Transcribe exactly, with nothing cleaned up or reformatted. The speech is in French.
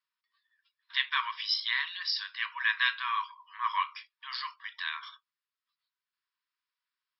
Départ officiel se déroule à Nador, au Maroc, deux jours plus tard.